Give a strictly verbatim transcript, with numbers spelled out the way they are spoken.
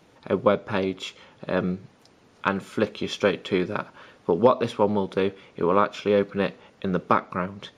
a web page um, and flick you straight to that. But what this one will do, it will actually open it in the background.